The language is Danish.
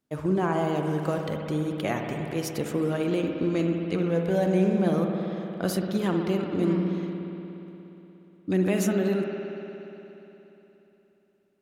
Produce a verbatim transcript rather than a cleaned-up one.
Jeg er hundeejer, jeg ved godt, at det ikke er den bedste foder i længden, men det vil være bedre end ingen mad, og så give ham den. Men, men hvad så, når den